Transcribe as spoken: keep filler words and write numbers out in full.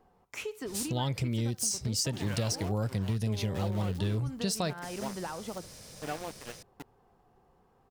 long commutes, you sit at your desk at work and do things you don't really want to do. Just like